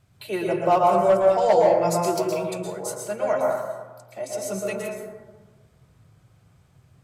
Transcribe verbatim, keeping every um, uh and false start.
Located above the North Pole, we must be looking towards the north. Okay, so some things